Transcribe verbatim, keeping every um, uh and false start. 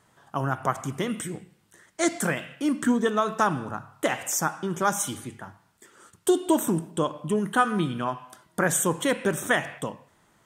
ha una partita in più e tre in più dell'Altamura, terza in classifica. Tutto frutto di un cammino pressoché perfetto